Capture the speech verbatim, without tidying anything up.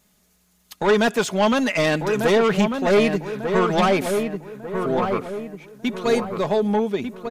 Or he met this woman, and there he played her life for her. He played the whole movie.